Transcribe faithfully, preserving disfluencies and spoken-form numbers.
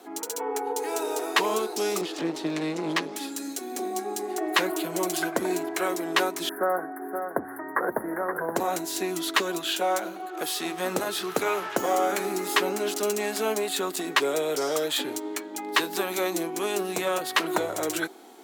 Вот мы и встретились. Как я мог забыть правильно дышать? Потерял баланс и ускорил шаг, а в себе начал копать. Странно, что не заметил тебя раньше. Ты только не был я, сколько обжиг.